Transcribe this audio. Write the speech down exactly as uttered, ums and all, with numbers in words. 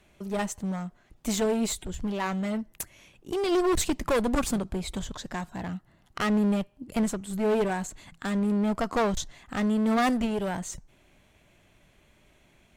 διάστημα της ζωής τους μιλάμε, είναι λίγο σχετικό, δεν μπορείς να το πεις τόσο ξεκάθαρα. Αν είναι ένας από τους δύο ήρωας, αν είναι ο κακός, αν είναι ο αντιήρωας.